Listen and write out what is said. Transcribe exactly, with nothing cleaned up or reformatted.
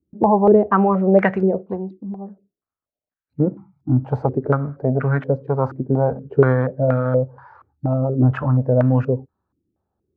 pohovore a môžu negatívne ovplyvniť pohovor. Hm? Čo sa týka tej druhej časti otázky, teda, čo je, e, na čo oni teda môžu